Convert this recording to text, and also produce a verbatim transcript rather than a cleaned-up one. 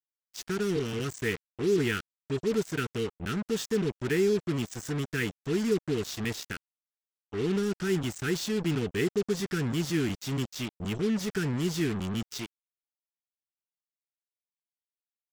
力を合わせ、王やプホルスらと何としてもプレーオフに進みたいと意欲を示した。オーナー会議最終日の米国時間にじゅういちにち、日本時間にじゅうににち。